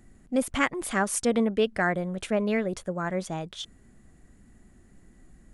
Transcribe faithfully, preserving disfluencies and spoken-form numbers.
Miss Patten's house stood in a big garden which ran nearly to the water's edge.